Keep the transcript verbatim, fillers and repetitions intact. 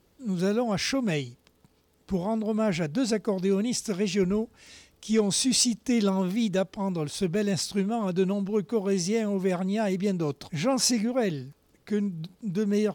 nous allons à Chaumeil pour rendre hommage à deux accordéonistes régionaux qui ont suscité l'envie d'apprendre ce bel instrument à de nombreux Corréziens, Auvergnats et bien d'autres. Jean Ségurel, que de meilleurs